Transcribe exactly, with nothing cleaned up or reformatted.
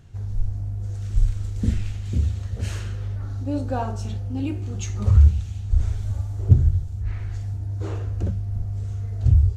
Бюстгальтер на липучках.